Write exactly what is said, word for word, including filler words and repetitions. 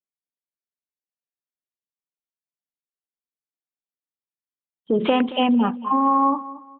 Thử xem xem là có